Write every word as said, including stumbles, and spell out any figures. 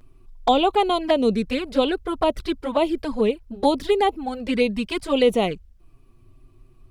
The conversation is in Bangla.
অলকানন্দা নদীতে জলপ্রপাতটি প্রবাহিত হয়ে বদ্রীনাথ মন্দিরের দিকে চলে যায়।